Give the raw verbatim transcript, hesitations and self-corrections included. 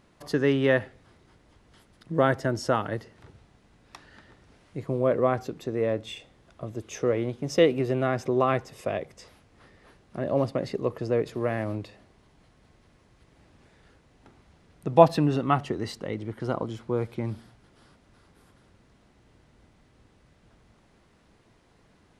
to the uh, right hand side, you can work right up to the edge of the tree, and you can see it gives a nice light effect, and it almost makes it look as though it's round. The bottom doesn't matter at this stage because that'll just work in.